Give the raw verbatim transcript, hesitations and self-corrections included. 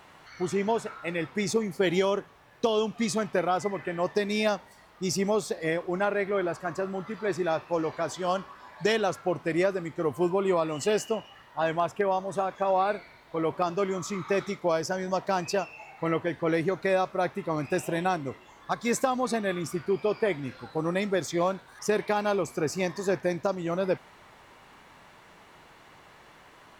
Pusimos en el piso inferior todo un piso en terrazo porque no tenía. Hicimos eh, un arreglo de las canchas múltiples y la colocación de las porterías de microfútbol y baloncesto. Además que vamos a acabar colocándole un sintético a esa misma cancha, con lo que el colegio queda prácticamente estrenando. Aquí estamos en el Instituto Técnico, con una inversión cercana a los trescientos setenta millones de pesos.